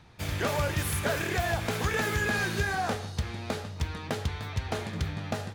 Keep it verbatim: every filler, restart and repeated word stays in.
Говори скорее, времени нет!